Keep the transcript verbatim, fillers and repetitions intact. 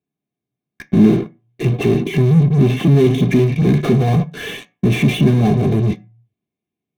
Le était une destinée à équiper l'Alcobra, mais fut finalement abandonnée.